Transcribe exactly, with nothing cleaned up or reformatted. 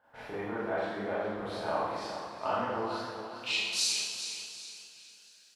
Favorite Magic Gathering personalities. I'm your host, James.